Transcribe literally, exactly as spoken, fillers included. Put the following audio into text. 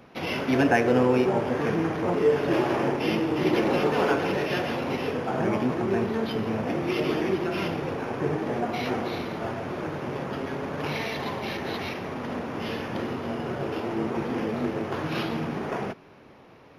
Even diagonally also can be crossed. The reading sometimes is changing a bit.